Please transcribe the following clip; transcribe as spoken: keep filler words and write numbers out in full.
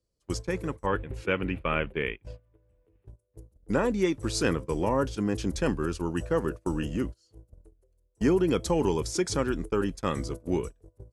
was taken apart in seventy-five days. ninety-eight percent of the large dimension timbers were recovered for reuse, yielding a total of six hundred thirty tons of wood.